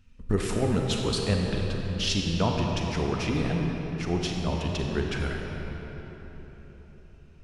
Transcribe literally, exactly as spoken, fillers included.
Performance was ended. She nodded to Georgie, and Georgie nodded in return.